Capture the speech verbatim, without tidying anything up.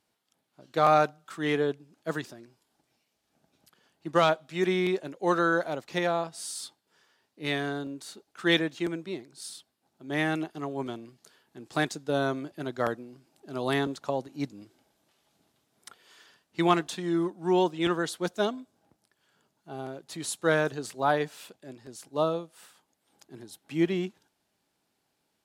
God created everything. He brought beauty and order out of chaos and created human beings, a man and a woman, and planted them in a garden in a land called Eden. He wanted to rule the universe with them, uh, to spread his life and his love and his beauty